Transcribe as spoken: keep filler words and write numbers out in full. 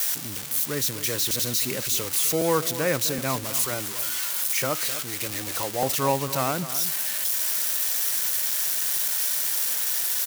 Racing with Jesse Rucinski, episode four. Today I'm sitting down with my friend Chuck, who you can hear me call Walter all the time.